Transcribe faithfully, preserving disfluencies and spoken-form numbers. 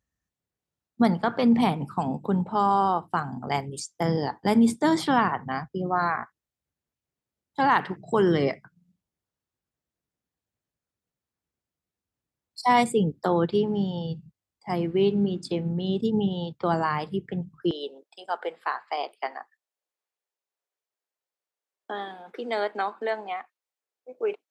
เหมือนก็เป็นแผนของคุณพ่อฝั่งแลนนิสเตอร์อะแลนนิสเตอร์ฉลาดนะพี่ว่าฉลาดทุกคนเลยอะใช่สิงโตที่มีไทวินมีเจมมี่ที่มีตัวร้ายที่เป็นควีนที่เขาเป็นฝาแฝดกันอะเออพี่เนิร์ดเนาะเรื่องเนี้ยไม่คุย